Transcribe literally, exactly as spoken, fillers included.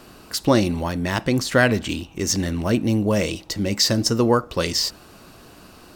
explain why mapping strategy is an enlightening way to make sense of the workplace,